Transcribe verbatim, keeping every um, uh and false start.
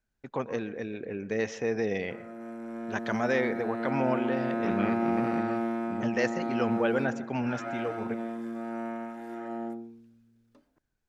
El, con- el, el, el D S de la cama de, de guacamole, Ujú, el, ujú, ujú, ujú. el D S, y lo envuelven así como un estilo burrito.